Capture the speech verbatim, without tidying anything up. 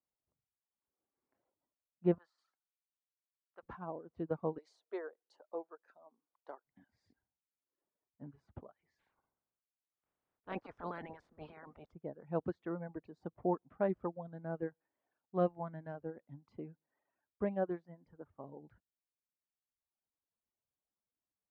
Give us the power through the Holy Spirit to overcome darkness in this place. Thank you for letting us be here and be together. Help us to remember to support and pray for one another, love one another, and to bring others into the fold.